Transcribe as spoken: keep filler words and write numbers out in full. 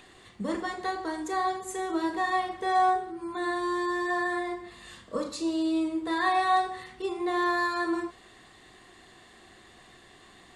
berbantal panjang sebagai teman. Oh cinta yang indah.